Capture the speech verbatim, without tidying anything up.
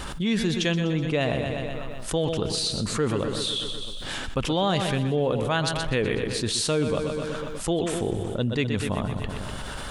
Youth is generally gay, thoughtless and frivolous, but life in more advanced periods is sober, thoughtful and dignified.